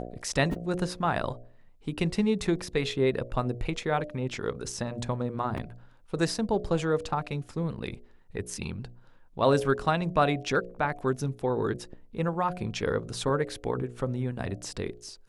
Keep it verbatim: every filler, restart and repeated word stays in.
Extended with a smile, he continued to expatiate upon the patriotic nature of the San Tome mine, for the simple pleasure of talking fluently, it seemed, while his reclining body jerked backwards and forwards in a rocking chair of the sort exported from the United States.